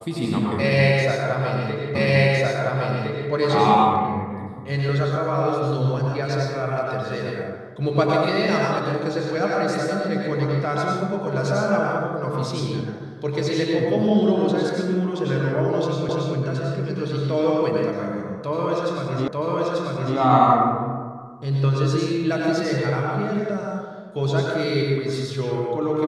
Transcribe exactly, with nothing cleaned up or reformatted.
oficina. Exactamente, exactamente. Por eso ah. en los acabados no mandé a cerrar la tercera. Como para que quede amplio, que se pueda prestar entre conectarse un poco con la sala o con la oficina. Porque si le pongo muro, vos sabes que un muro se le roba unos cincuenta centímetros y todo cuenta, todo es espacio, todo es espacio. Claro. Entonces sí, la que se dejará abierta, cosa que pues yo coloqué